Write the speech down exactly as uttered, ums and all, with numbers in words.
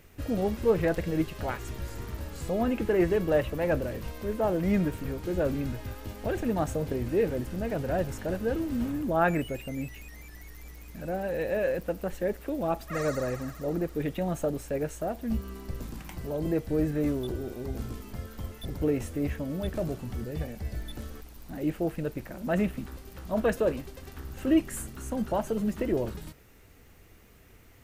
Com um novo projeto aqui na Elite Clássicos. Sonic três D Blast para Mega Drive. Coisa linda esse jogo, coisa linda. Olha essa animação três D, velho, isso no Mega Drive, os caras fizeram um milagre praticamente. Era, é, é, tá, tá certo que foi o ápice do Mega Drive, né? Logo depois já tinha lançado o Sega Saturn, logo depois veio o, o, o PlayStation um e acabou com tudo, aí já era. Aí foi o fim da picada, mas enfim, vamos pra historinha. Flicks são pássaros misteriosos.